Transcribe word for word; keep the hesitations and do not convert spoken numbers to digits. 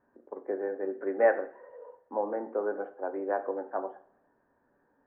porque desde el primer momento de nuestra vida comenzamos